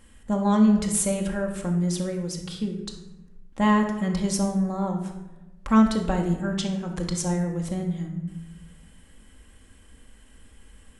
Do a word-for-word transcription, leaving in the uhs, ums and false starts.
The longing to save her from misery was acute. That and his own love, prompted by the urging of the desire within him.